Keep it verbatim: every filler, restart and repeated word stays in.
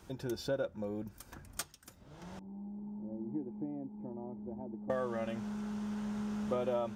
into the setup mode. You hear the fans turn on because I have the car running. But um,